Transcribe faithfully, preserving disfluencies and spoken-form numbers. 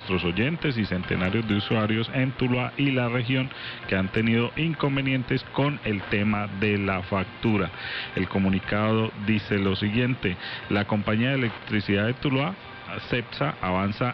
nuestros oyentes y centenarios de usuarios en Tuluá y la región que han tenido inconvenientes con el tema de la factura. El comunicado dice lo siguiente: la compañía de electricidad de Tuluá, CEPSA, avanza